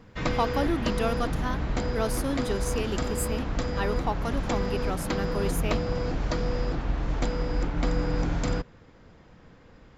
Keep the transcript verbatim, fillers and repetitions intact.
সকলো গীতৰ কথা প্ৰসূন যোশীয়ে লিখিছে আৰু সকলো সংগীত ৰচনা কৰিছে